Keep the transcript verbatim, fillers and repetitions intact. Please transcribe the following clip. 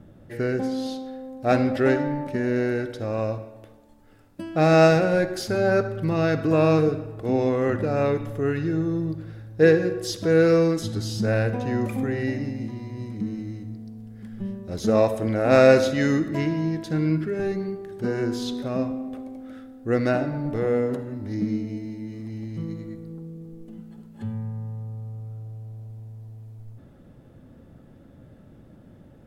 This and drink it up. Accept my blood poured out for you. It spills to set you free. As often as you eat and drink this cup, remember me.